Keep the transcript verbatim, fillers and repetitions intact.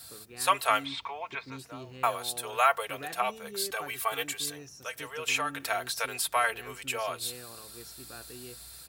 Sometimes school just does not allow us to elaborate on the topics that we find interesting, like the real shark attacks that inspired the movie Jaws.